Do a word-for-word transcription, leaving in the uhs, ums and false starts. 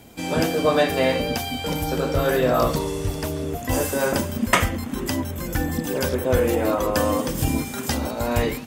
マルクごめんね。すぐ通るよ。マルクマルク通るよ。はーい。